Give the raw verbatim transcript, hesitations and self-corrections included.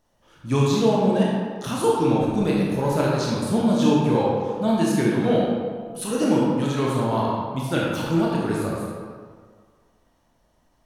与次郎のね、家族も含めて殺されてしまう、そんな状況なんですけれども、それでも与次郎さんは三成をかくまってくれてたんですよ。